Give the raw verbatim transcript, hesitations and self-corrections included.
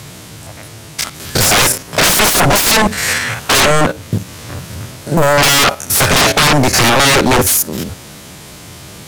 Das ist so ein bisschen ein äh, vergleichbar wie Kanal jetzt